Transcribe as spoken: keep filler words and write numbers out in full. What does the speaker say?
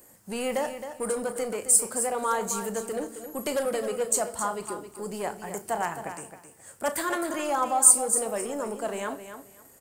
വീട് കുടുംബത്തിന്റെ സുഖകരമായ ജീവിതത്തിനും കുട്ടികളുടെ മികച്ച ഭാവിക്കും പുതിയ അടിത്തറയാകട്ടെ. പ്രധാനമന്ത്രി ആവാസ് യോജന വഴി നമുക്കറിയാം